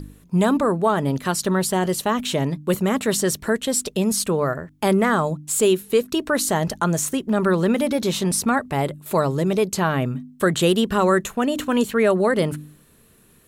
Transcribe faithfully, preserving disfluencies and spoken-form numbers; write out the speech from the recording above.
Number one in customer satisfaction with mattresses purchased in-store. And now, save fifty percent on the Sleep Number limited edition smart bed for a limited time. For J D Power twenty twenty-three award in